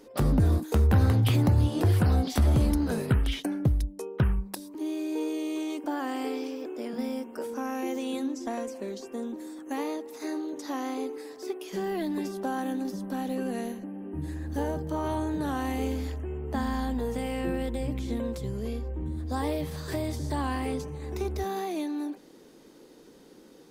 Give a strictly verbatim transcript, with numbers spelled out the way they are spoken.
Oh no, one can leave, one to emerge. Big bite, they liquefy the insides first, then wrap them tight, secure in the spot on the spider web. Up all night, bound to their addiction to it. Lifeless eyes, they die in the